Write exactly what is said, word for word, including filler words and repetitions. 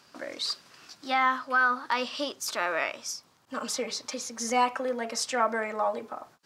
Strawberries. Yeah, well, I hate strawberries. No, I'm serious. It tastes exactly like a strawberry lollipop.